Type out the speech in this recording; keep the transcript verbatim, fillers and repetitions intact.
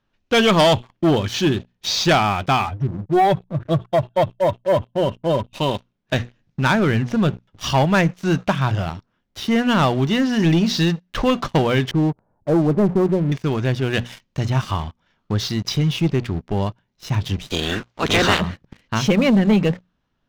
大家好，我是夏大主播。哎，哪有人这么豪迈自大的啊？天啊，我今天是临时脱口而出。哎，我再修正一次，我再修正。大家好，我是谦虚的主播夏志平。我觉得前面的那个